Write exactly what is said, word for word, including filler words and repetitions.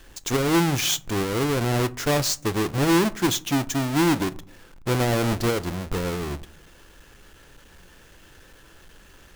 strange story, and I trust that it may interest you to read it when I am dead and buried.